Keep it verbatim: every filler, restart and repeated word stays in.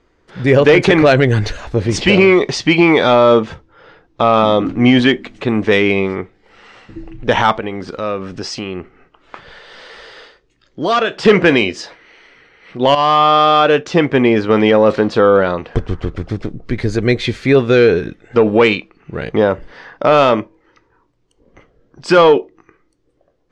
The elephants they can, are climbing on top of each speaking, other. Speaking of um, music conveying the happenings of the scene, a lot of timpanis. Lot of timpanis when the elephants are around. Because it makes you feel the... The weight. Right. Yeah. Um, so,